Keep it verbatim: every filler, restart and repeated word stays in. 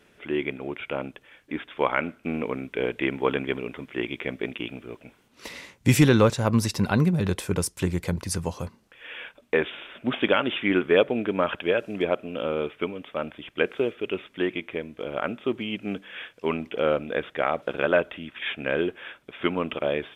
Pflegenotstand ist vorhanden und äh, dem wollen wir mit unserem Pflegecamp entgegenwirken. Wie viele Leute haben sich denn angemeldet für das Pflegecamp diese Woche? Es musste gar nicht viel Werbung gemacht werden. Wir hatten äh, fünfundzwanzig Plätze für das Pflegecamp äh, anzubieten und ähm, es gab relativ schnell fünfunddreißig